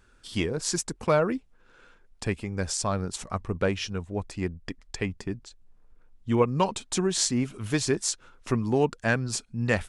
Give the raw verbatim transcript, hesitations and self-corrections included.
Here, Sister Clary, taking their silence for approbation of what he had dictated, you are not to receive visits from Lord M.'s nephew.